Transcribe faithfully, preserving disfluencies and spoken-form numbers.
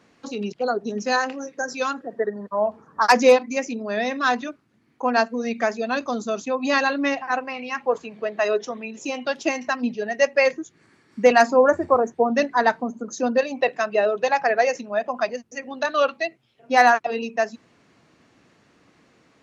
inicia la audiencia de adjudicación que terminó ayer, diecinueve de mayo, con la adjudicación al consorcio Vial Armenia por cincuenta y ocho mil ciento ochenta millones de pesos de las obras que corresponden a la construcción del intercambiador de la carrera diecinueve con calle Segunda Norte y a la rehabilitación